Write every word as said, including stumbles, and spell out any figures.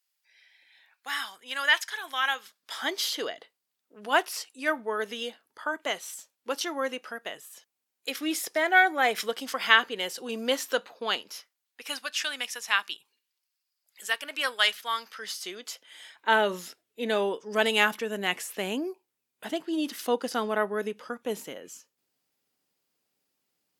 Wow, you know, that's got a lot of punch to it. What's your worthy purpose? What's your worthy purpose? If we spend our life looking for happiness, we miss the point. Because what truly makes us happy? Is that going to be a lifelong pursuit of, you know, running after the next thing? I think we need to focus on what our worthy purpose is.